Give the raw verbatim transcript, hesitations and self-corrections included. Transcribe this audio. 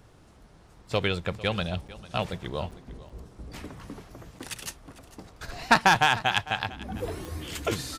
Let's hope he doesn't come kill me now. I don't think he will.